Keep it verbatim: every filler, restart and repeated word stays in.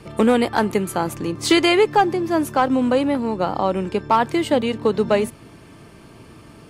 उन्होंने अंतिम सांस ली। श्रीदेवी का अंतिम संस्कार मुंबई में होगा और उनके पार्थिव शरीर को दुबई